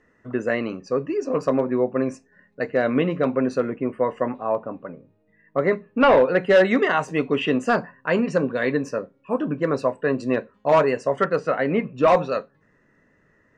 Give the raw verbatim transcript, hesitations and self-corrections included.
designing. So these are some of the openings like uh, many companies are looking for from our company. Okay, now like uh, you may ask me a question, sir, I need some guidance, sir, how to become a software engineer or a software tester. I need jobs, sir.